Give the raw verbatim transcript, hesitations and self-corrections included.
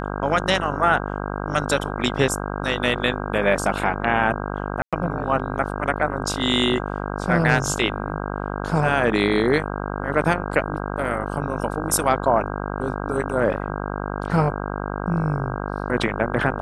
เพราะว่าแน่นอนว่ามันจะถูกรีเพลซในในในหลายๆสาขางานนักคำนวณนักพนักงานบัญชีพใช่นักงานศิลป์ครับใช่หรือแม้กระทั่งกับเอ่อคำนวณของพวกวิศวกรด้วยด้วยด้วยครับอืมไปถึงนั้นในขั้น